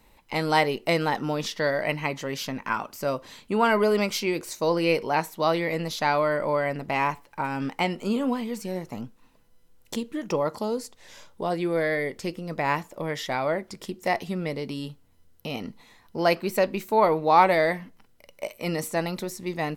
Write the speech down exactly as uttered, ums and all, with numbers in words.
and let it, and let moisture and hydration out. So you want to really make sure you exfoliate less while you're in the shower or in the bath. Um, and you know what? Here's the other thing. Keep your door closed while you are taking a bath or a shower to keep that humidity in. Like we said before, water in a stunning twist of events